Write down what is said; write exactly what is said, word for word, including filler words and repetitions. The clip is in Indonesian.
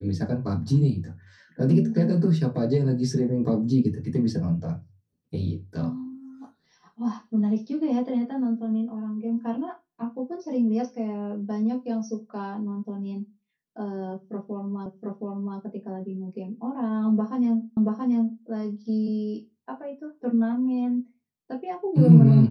Misalkan P U B G nih gitu. Nanti kita kelihatan tuh siapa aja yang lagi streaming P U B G gitu, kita bisa nonton. Kayak gitu. Oh. Wah, menarik juga ya ternyata nontonin orang game karena aku pun sering lihat kayak banyak yang suka nontonin uh, performa performa ketika lagi ngegame orang, bahkan yang bahkan yang lagi apa itu turnamen. Tapi aku belum Mhm.